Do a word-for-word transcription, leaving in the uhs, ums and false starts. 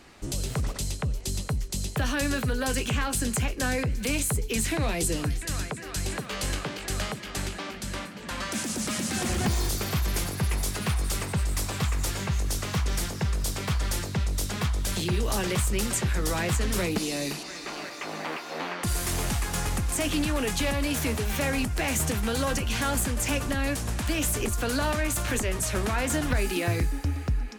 The home of melodic house and techno, this is Horizon. You are listening to Horizon Radio. Taking you on a journey through the very best of melodic house and techno, this is Polaris presents Horizon Radio.